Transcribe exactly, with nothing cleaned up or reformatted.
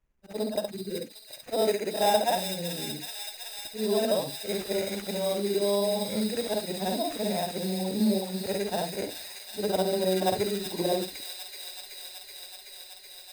Y bueno, este, este nuevo libro interesante, se me hace muy, muy interesante, de la película